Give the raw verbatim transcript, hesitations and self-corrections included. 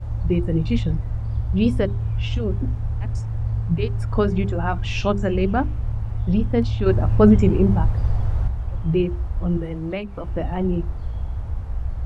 data nutrition. Research showed that dates caused you to have shorter labor. Research showed a positive impact of dates on the length of the early